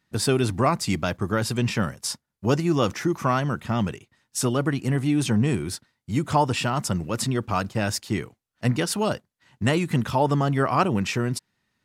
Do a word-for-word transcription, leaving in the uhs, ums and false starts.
The episode is brought to you by Progressive Insurance. Whether you love true crime or comedy, celebrity interviews or news, you call the shots on what's in your podcast queue. And guess what? Now you can call them on your auto insurance.